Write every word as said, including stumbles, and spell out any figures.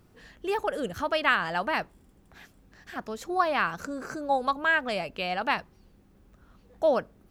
เรียกคนอื่นเข้าไปด่าแล้วแบบหาตัวช่วยอ่ะคือคืองงมากๆเลยอ่ะแกแล้วแบบโกรธ